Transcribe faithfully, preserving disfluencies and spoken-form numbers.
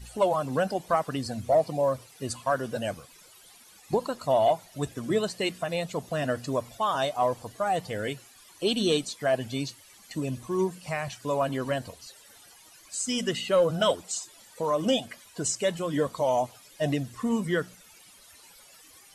flow on rental properties in Baltimore is harder than ever. Book a call with the Real Estate Financial Planner to apply our proprietary eighty-eight strategies to improve cash flow on your rentals. See the show notes for a link to schedule your call and improve your